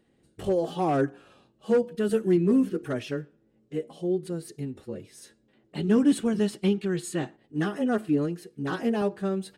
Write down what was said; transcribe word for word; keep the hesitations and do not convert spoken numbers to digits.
pull hard, hope doesn't remove the pressure, it holds us in place. And notice where this anchor is set. Not in our feelings, not in outcomes,